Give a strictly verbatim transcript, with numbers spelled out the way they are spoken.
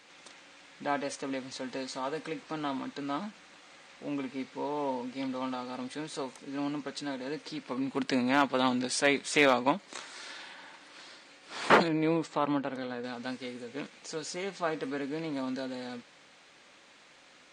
Dot SW அப்படின்னு சொல்லிட்டு. So அதை கிளிக் பண்ணால் மட்டும்தான் உங்களுக்கு இப்போது கேம் டவுன்லோட் ஆக ஆரம்பிச்சிடும். ஸோ இது ஒன்றும் பிரச்சனை கிடையாது, கீப் அப்படின்னு கொடுத்துக்கோங்க, அப்போ தான் வந்து சேவ் சேவ் ஆகும். நியூ ஃபார்மேட்டாக இருக்கல இது அதான் கேட்குது. ஸோ சேவ் ஆகிட்ட பிறகு நீங்கள் வந்து அதை